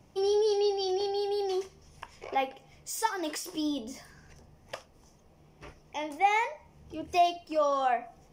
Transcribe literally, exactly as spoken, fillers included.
Like sonic speed. And then you take your